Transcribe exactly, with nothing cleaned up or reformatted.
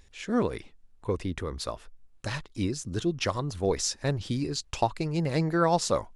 "Surely," quoth he to himself, "that is Little John's voice, and he is talking in anger also."